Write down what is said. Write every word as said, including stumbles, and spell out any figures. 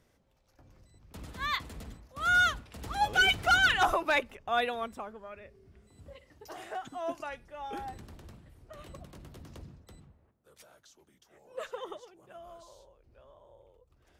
Ah! Oh! Oh my god! Oh my god! Oh, I don't want to talk about it. Oh my god. Their backs will be towards no, no, no.